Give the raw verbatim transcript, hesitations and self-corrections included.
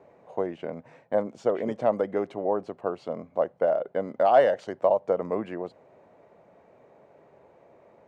equation. And so anytime they go towards a person like that, and I actually thought that emoji was